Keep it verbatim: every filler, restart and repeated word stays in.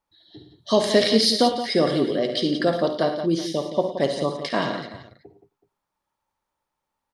Hoffech chi stopio rhywle cyn gorfod dadgweithio popeth o'r car?